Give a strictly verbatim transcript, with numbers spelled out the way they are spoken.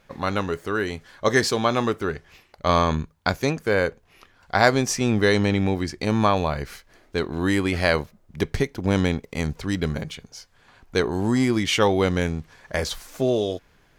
My number three. Okay, so my number three. Um, I think that I haven't seen very many movies in my life that really have depict women in three dimensions, that really show women as full